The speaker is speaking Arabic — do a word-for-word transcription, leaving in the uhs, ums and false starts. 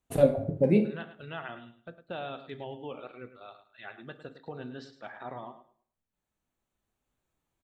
الفكرة دي؟ ن- نعم، حتى في موضوع الربا، يعني متى تكون النسبة حرام؟